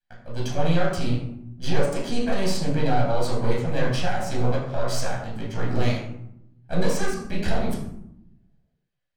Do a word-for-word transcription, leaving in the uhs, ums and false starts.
of the twenty yard tee, just to keep any snooping eyeballs away from their chassis while the car sat in victory lane. And this has become